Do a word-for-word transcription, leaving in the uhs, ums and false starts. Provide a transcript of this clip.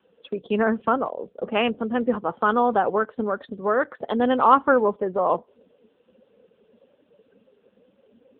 tweaking our funnels, okay? And sometimes you have a funnel that works and works and works, and then an offer will fizzle.